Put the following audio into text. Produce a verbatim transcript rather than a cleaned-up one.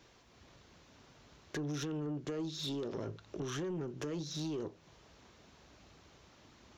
Ты уже надоела, уже надоел.